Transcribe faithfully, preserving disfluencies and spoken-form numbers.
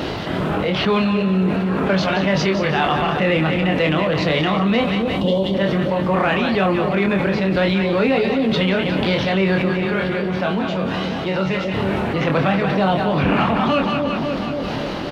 Es un personaje así, pues aparte de, imagínate, ¿no? Es enorme, quizás un poco rarillo, a lo mejor yo me presento allí y digo, oiga, yo soy un señor que se ha leído sus libros y me gusta mucho. Y entonces dice, pues vaya usted a la porra, ¿no?